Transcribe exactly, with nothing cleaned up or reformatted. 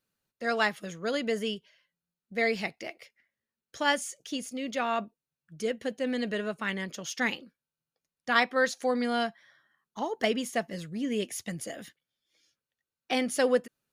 Their life was really busy, very hectic. Plus, Keith's new job did put them in a bit of a financial strain. Diapers, formula, all baby stuff is really expensive. And so with